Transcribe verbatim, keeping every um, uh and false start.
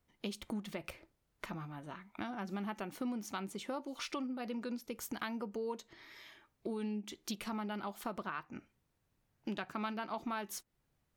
echt gut weg, kann man mal sagen. Ne? Also man hat dann fünfundzwanzig Hörbuchstunden bei dem günstigsten Angebot und die kann man dann auch verbraten. Und da kann man dann auch mal